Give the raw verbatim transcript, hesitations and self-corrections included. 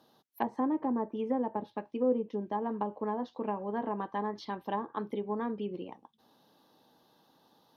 Façana que matisa la perspectiva horitzontal amb balconades corregudes rematant el xamfrà amb tribuna envidriada.